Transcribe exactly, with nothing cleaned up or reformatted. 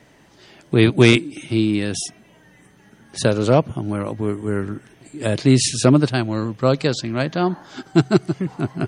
We we he has set us up, and we're we're, we're at least some of the time we're broadcasting, right, Tom?